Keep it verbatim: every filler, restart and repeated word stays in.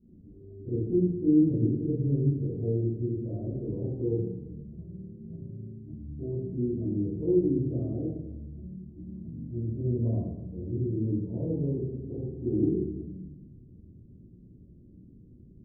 The two spoons on each of the hoons that hold the two sides are also four screws on the opposing side and two on the bottom. So we need to remove all of those both screws.